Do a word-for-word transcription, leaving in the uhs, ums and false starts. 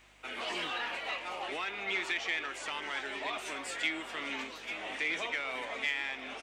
One musician or songwriter influenced you from days ago, and